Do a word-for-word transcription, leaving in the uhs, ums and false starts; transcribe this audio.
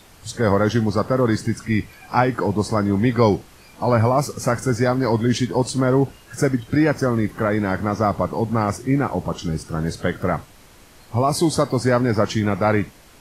ruského režimu za teroristický aj k odoslaniu migov. Ale Hlas sa chce zjavne odlíšiť od Smeru, chce byť priateľný v krajinách na západ od nás i na opačnej strane spektra. Hlasu sa to zjavne začína dariť.